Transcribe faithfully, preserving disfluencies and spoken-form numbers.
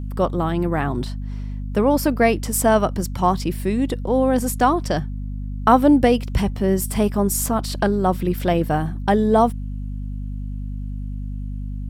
got lying around. They're also great to serve up as party food or as a starter. Oven-baked peppers take on such a lovely flavour. I love